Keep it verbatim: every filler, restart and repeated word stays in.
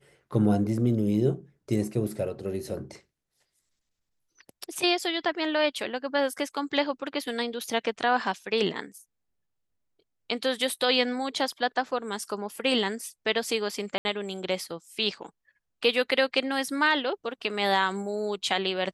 Como han disminuido, tienes que buscar otro horizonte. Sí, eso yo también lo he hecho. Lo que pasa es que es complejo porque es una industria que trabaja freelance. Entonces yo estoy en muchas plataformas como freelance, pero sigo sin tener un ingreso fijo, que yo creo que no es malo porque me da mucha libertad